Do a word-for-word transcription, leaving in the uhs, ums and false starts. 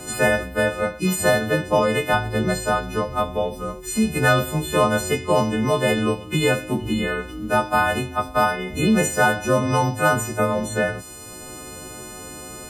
Il server capta il messaggio a posa. Signal funziona secondo il modello peer-to-peer, da pari a pari. Il messaggio non transita da un server.